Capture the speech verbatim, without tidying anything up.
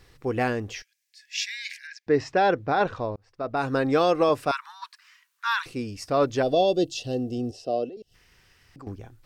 بلند شد. شیخ از بستر برخاست و بهمنیار را فرمود برخیز تا جواب چندین ساله گویم.